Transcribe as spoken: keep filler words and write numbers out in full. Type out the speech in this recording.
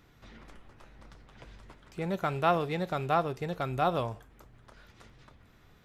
Tiene candado, tiene candado, tiene candado.